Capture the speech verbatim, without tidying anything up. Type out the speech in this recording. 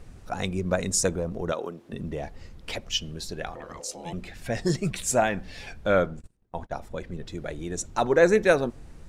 eingeben bei Instagram oder unten in der Caption müsste der auch noch als Link verlinkt sein. Ähm, auch da freue ich mich natürlich über jedes Abo. Da seht ihr so ein